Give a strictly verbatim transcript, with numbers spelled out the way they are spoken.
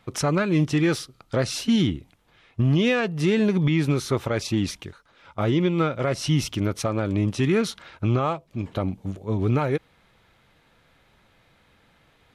национальный интерес России, не отдельных бизнесов российских, а именно российский национальный интерес на, там, на